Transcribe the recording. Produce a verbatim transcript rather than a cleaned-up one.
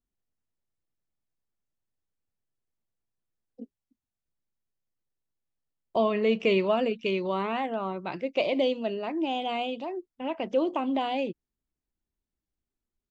Ôi ly kỳ quá, ly kỳ quá rồi, bạn cứ kể đi, mình lắng nghe đây, rất rất là chú tâm đây.